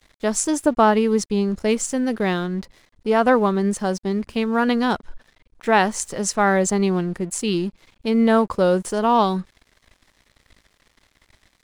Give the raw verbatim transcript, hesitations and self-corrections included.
Just as the body was being placed in the ground, the other woman's husband came running up, dressed, as far as anyone could see, in no clothes at all.